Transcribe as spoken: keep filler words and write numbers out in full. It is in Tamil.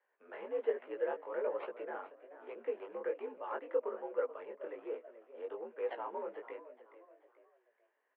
மேனேஜருக்கு எதிராக குரலை வசத்தினா எங்க என்னோட டீம் பாதிக்கப்படுமோங்கிற பயத்திலேயே எதுவும் பேசாம வந்துட்டேன்.